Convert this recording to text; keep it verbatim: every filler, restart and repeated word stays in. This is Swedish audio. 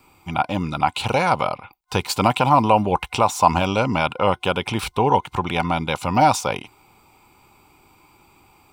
ämnena kräver. Texterna kan handla om vårt klassamhälle med ökade klyftor och problemen det för med sig.